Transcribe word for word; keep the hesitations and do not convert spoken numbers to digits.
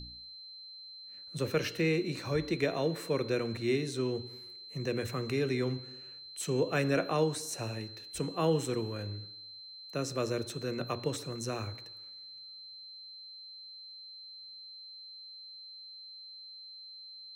So verstehe ich heutige Aufforderung Jesu in dem Evangelium zu einer Auszeit, zum Ausruhen, das, was er zu den Aposteln sagt.